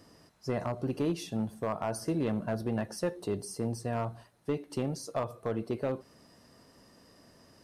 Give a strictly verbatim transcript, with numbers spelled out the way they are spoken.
Their application for asylum has been accepted since they are victims of political